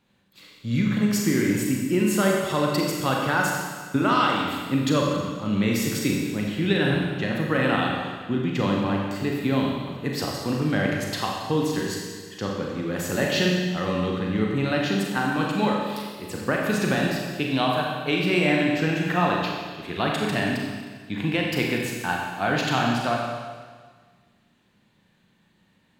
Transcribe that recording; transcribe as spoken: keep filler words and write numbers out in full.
You can experience the Inside Politics podcast live in Dublin on May sixteenth, when Hugh Linehan, Jennifer Bray and I will be joined by Cliff Young of Ipsos, one of America's top pollsters, to talk about the U S election, our own local and European elections, and much more. It's a breakfast event kicking off at eight a.m. in Trinity College. If you'd like to attend, you can get tickets at irish times dot com.